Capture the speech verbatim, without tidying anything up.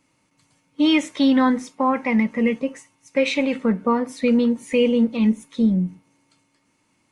He is keen on sport and athletics, especially football, swimming, sailing and skiing.